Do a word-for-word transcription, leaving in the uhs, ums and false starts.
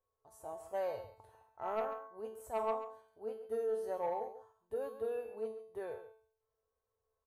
sans frais. un huit cents huit deux zéro deux deux huit deux.